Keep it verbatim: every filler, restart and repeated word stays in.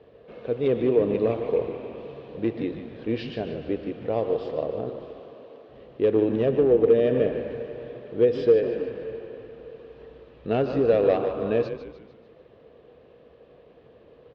kad nije bilo ni lako biti hrišćanin, biti pravoslavan, jer u njegovo vreme već se nazirala